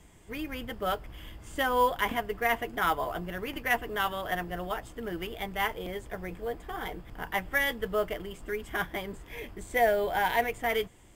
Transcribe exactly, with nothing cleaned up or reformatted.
reread the book. So I have the graphic novel. I'm going to read the graphic novel and I'm going to watch the movie, and that is A Wrinkle in Time. Uh, I've read the book at least three times, so uh, I'm excited.